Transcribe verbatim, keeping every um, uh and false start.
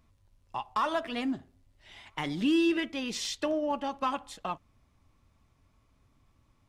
Og alle glemmer, at livet det er stort og godt og